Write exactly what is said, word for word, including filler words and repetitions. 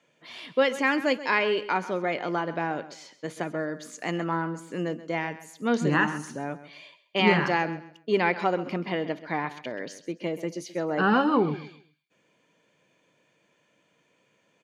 Well, it sounds like I also write a lot about the suburbs and the moms and the dads, mostly the moms, Yes. though, and, Yeah. um, you know, I call them competitive crafters because I just feel like Oh.